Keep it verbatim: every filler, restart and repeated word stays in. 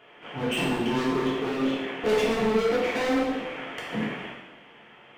What should we do with those things? What should we do with the trends?